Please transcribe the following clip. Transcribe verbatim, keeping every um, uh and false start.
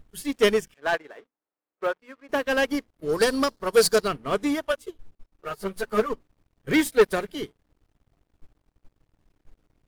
रुसी टेनिस खेलाडीलाई प्रतियोगिताका लागि पोल्यान्डमा प्रवेश गर्न नदिएपछि प्रशंसकहरू रिसले चर्किए।